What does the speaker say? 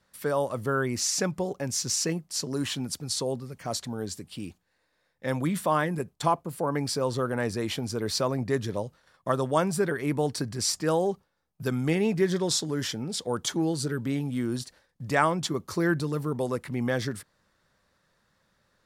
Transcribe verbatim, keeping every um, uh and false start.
Phil, a very simple and succinct solution that's been sold to the customer is the key. And we find that top performing sales organizations that are selling digital are the ones that are able to distill the many digital solutions or tools that are being used down to a clear deliverable that can be measured.